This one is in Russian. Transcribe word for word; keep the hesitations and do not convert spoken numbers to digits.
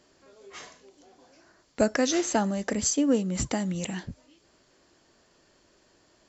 покажи самые красивые места мира